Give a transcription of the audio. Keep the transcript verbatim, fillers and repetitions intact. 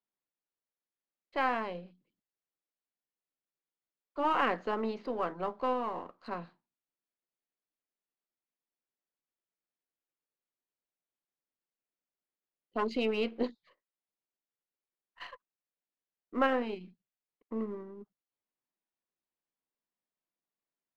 ใช่ ก็อาจจะมีส่วน แล้วก็ ค่ะ ทั้งชีวิต ไม่ อืม